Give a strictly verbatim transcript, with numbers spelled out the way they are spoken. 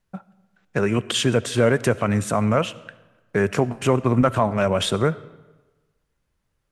ya da yurt dışıyla ticaret yapan insanlar e, çok zor durumda kalmaya başladı.